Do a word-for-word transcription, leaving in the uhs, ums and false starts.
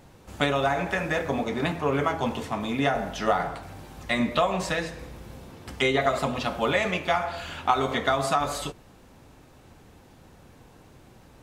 pero da a entender como que tienes problemas con tu familia drag. Entonces, ella causa mucha polémica, a lo que causa... Su